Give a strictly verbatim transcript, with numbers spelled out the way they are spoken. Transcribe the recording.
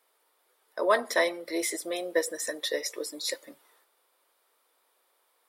At one time, Grace's main business interest was in shipping.